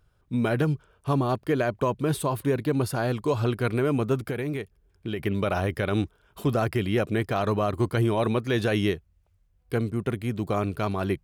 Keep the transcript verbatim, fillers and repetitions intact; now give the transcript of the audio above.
Madam, ہم آپ کے لیپ ٹاپ میں سافٹ ویئر کے مسائل کو حل کرنے میں مدد کریں گے لیکن براہ کرم خدا کے لیے اپنے کاروبار کو کہیں اور مت لے جائیے۔ (کمپیوٹر کی دکان کا مالک)